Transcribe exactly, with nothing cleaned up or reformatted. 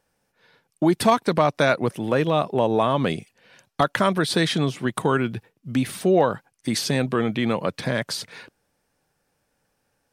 We talked about that with Leila Lalami. Our conversation was recorded before the San Bernardino attacks.